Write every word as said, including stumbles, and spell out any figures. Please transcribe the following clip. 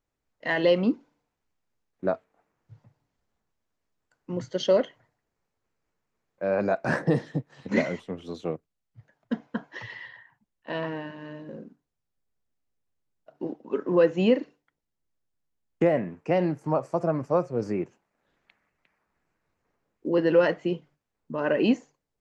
إعلامي؟ لا. مستشار؟ آه لا. لا مش مستشار. آه... وزير؟ كان كان في فترة من فترات وزير. ودلوقتي بقى رئيس؟